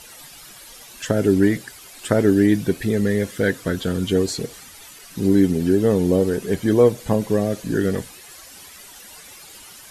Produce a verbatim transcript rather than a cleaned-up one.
Try to read, try to read The P M A Effect by John Joseph. Believe me, you're going to love it. If you love punk rock, you're going to